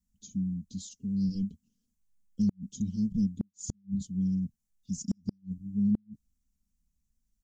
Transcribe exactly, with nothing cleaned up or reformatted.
to describe um, to have like good scenes where he's either running